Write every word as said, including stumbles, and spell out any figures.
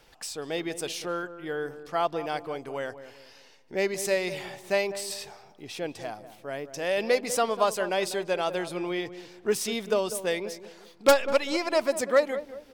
Or maybe it's a shirt you're probably not going to wear. Maybe say, thanks, you shouldn't have, right? And maybe some of us are nicer than others when we receive those things. But but even if it's a greater